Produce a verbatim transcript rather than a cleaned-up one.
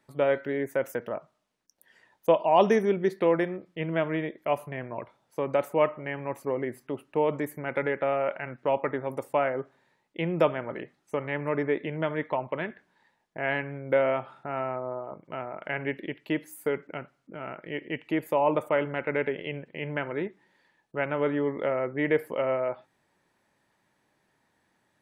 directories, et cetera. So all these will be stored in in memory of name node. So that's what name node's role is, to store this metadata and properties of the file in the memory. So name node is a in-memory component, and uh, uh, uh, and it, it keeps uh, uh, it, it keeps all the file metadata in in memory. Whenever you uh, read a uh,